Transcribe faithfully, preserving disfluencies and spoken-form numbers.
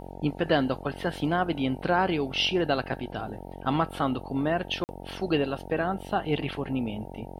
impedendo a qualsiasi nave di entrare o uscire dalla capitale, ammazzando commercio, fughe della speranza e rifornimenti,